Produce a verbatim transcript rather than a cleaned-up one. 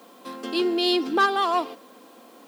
y mi malo